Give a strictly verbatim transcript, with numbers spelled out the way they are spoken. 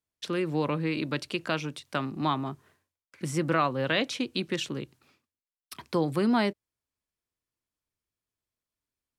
Пішли вороги, і батьки кажуть, там, мама, зібрали речі і пішли. То ви маєте